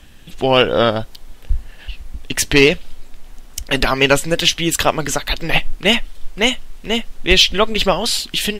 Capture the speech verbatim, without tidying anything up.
wohl äh, X P. Da mir das nette Spiel jetzt gerade mal gesagt hat, ne, ne, ne, ne, wir loggen nicht mal aus. Ich finde